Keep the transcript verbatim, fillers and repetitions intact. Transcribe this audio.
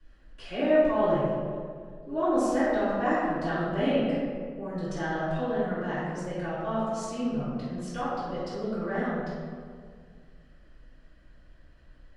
Carefully. You almost stepped off backward down the bank, warned Adela, pulling her back as they got off the steamboat and stopped a bit to look around.